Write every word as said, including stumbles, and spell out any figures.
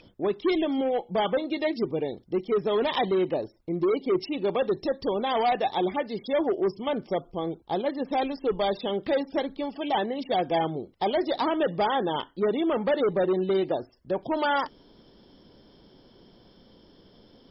Wakilinmu Babangida Jibrin da ke zaune a Legas, inda yake ci gaba da tattaunawa da Alhaji Shehu Usman Saffan, Alhaji Salisu Bashankai Sarkin Fulanin Shagamu, Alhaji Ahmed Bana Yariman Bare-barin Legas da kuma